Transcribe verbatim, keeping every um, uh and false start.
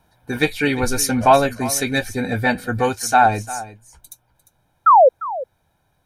The victory was a symbolically significant event for both sides.